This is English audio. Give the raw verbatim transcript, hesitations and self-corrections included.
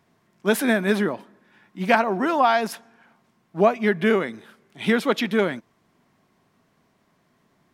Listen in, Israel. You got to realize what you're doing. Here's what you're doing.